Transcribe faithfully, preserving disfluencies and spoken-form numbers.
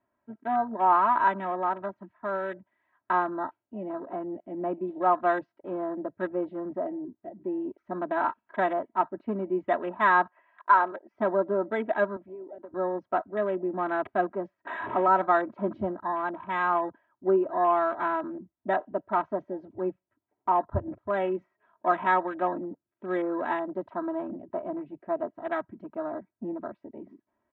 The law. I know a lot of us have heard, um, you know, and and may be well versed in the provisions and the some of the credit opportunities that we have. Um, so we'll do a brief overview of the rules, but really we want to focus a lot of our attention on how we are um, the, the processes we've all put in place, or how we're going through and determining the energy credits at our particular universities.